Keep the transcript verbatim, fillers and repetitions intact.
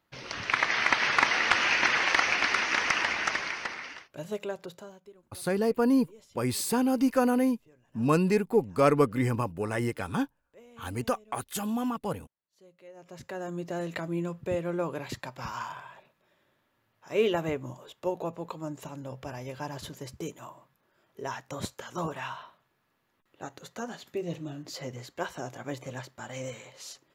कसैलाई पनि पैसा नदिकन नै मन्दिरको गर्भगृहमा बोलाइएकामा हामी त अचम्ममा पर्यौँ। Ahí la vemos, poco a poco avanzando para llegar a su destino, la tostadora. La tostada Spiderman se desplaza a través de las paredes,